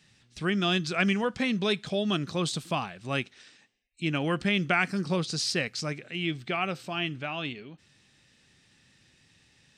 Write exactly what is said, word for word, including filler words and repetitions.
Three million. I mean, we're paying Blake Coleman close to five. Like, you know, we're paying Backlund close to six. Like, you've got to find value.